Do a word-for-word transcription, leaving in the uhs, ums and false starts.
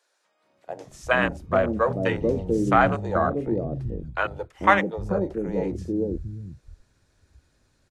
And it stands by rotating inside of the artery, and the particles that it creates